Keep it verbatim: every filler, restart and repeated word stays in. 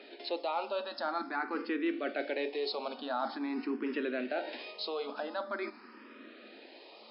So దాంతో అయితే channel back వచ్చేది, బట్ అక్కడైతే సో మనకి ఆప్షన్ ఏం చూపించలేదంట. సో అయినప్పటికీ